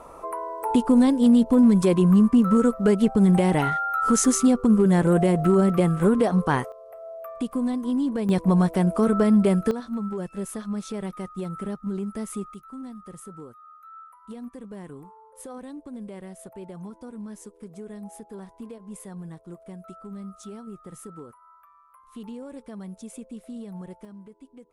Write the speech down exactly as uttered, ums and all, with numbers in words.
Tikungan ini pun menjadi mimpi buruk bagi pengendara, khususnya pengguna roda dua dan roda empat. Tikungan ini banyak memakan korban dan telah membuat resah masyarakat yang kerap melintasi tikungan tersebut. Yang terbaru, seorang pengendara sepeda motor masuk ke jurang setelah tidak bisa menaklukkan tikungan Ciawi tersebut. Video rekaman C C T V yang merekam detik-detik